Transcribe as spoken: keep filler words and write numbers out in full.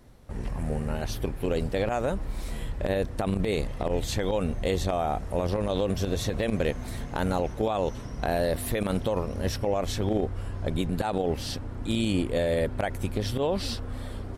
amb una estructura integrada. Eh, també el segon és a la zona d'onze de setembre, en el qual eh, fem entorn escolar segur, guindàvols i eh, pràctiques dos.